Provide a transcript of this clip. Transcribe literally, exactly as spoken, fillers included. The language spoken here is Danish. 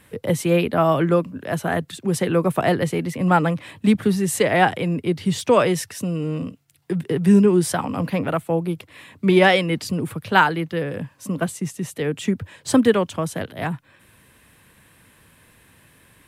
asiater, og luk, altså at U S A lukker for al asiatisk indvandring. Lige pludselig ser jeg en, et historisk sådan, vidneudsagn omkring, hvad der foregik, mere end et sådan uforklarligt øh, sådan racistisk stereotyp, som det dog trods alt er.